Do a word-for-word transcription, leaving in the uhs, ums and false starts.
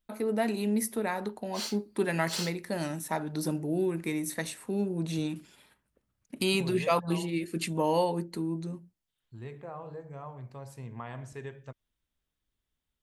aquilo dali misturado com a cultura norte-americana, sabe? Dos hambúrgueres, fast food e Pô, dos jogos legal, de futebol e tudo. legal, legal. Então, assim, Miami seria